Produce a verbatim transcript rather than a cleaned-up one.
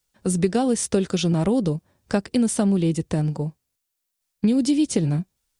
Сбегалось столько же народу, как и на саму леди Тенгу. Неудивительно,